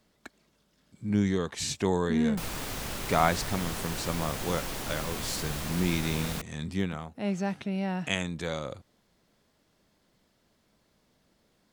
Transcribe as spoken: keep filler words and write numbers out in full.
New York story mm. of guys coming from somewhere else and meeting, and you know. Exactly, yeah. And uh,